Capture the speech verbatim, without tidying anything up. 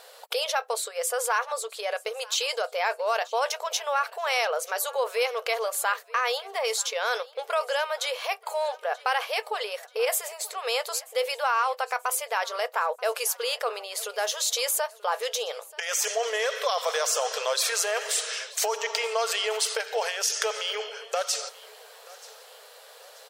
Quem já possui essas armas, o que era permitido até agora, pode continuar com elas, mas o governo quer lançar ainda este ano um programa de recompra para recolher esses instrumentos devido à alta capacidade letal. É o que explica o ministro da Justiça, Flávio Dino. Nesse momento, a avaliação que nós fizemos foi de que nós íamos percorrer esse caminho da